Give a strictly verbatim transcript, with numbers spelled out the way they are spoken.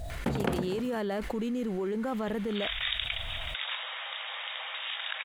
எங்க ஏரியால குடிநீர் ஒழுங்கா வர்றதில்ல.